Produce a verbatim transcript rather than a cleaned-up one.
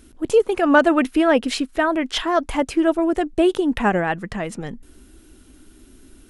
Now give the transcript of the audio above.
What do you think a mother would feel like if she found her child tattooed over with a baking powder advertisement?